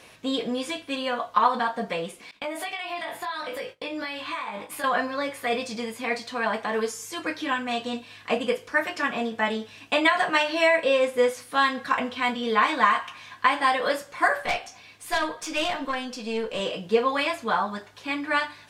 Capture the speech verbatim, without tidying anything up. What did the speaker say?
the music video all about the bass. And the second I hear that song, it's like in my head. So I'm really excited to do this hair tutorial. I thought it was super cute on Megan. I think it's perfect on anybody. And now that my hair is this fun cotton candy lilac, I thought it was perfect. So today I'm going to do a giveaway as well with Kendra